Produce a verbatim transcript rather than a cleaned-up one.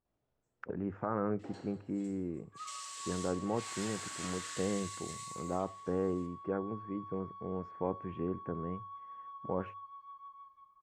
Ele falando que tem que, que andar de motinha, tipo, muito tempo, andar a pé e tem alguns vídeos, umas, umas fotos dele também. Mostra